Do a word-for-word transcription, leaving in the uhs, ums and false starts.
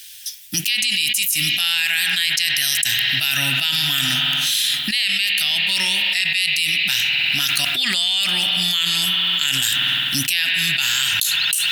nke dị n'etiti mpaghara Niger Delta bara ụba mmanụ, na-eme ka ọ bụrụ ebe dị mkpa maka ụlọ ọrụ mmanụ ala nke mba ahụ.